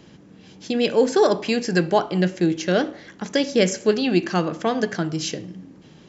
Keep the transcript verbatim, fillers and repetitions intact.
he may also appeal to the board in the future after he has fully recovered from the condition